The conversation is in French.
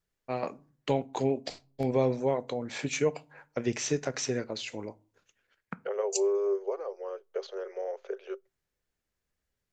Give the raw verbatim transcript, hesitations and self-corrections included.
Ah, donc, on, on va voir dans le futur avec cette accélération-là. Alors euh, voilà, moi personnellement, en fait, je